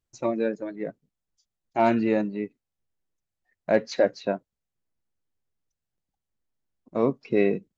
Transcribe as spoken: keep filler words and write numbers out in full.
समझ गया समझ गया। हाँ जी हाँ जी। अच्छा अच्छा। ओके।